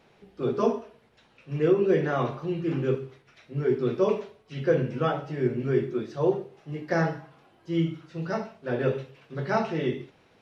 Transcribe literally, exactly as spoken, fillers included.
Tuổi tốt. Nếu người nào không tìm được người tuổi tốt, chỉ cần loại trừ người tuổi xấu như can, chi, xung khắc là được. Mặt khác thì